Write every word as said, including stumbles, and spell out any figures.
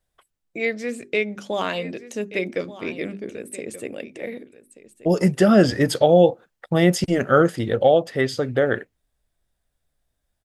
You're just inclined You're just to think of vegan food as tasting like dirt. Well, it does. It's all planty and earthy. It all tastes like dirt.